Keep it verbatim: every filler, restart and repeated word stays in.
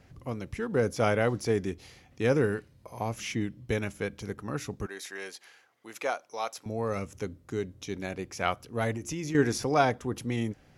On the purebred side, I would say the, the other offshoot benefit to the commercial producer is we've got lots more of the good genetics out there, right? It's easier to select, which means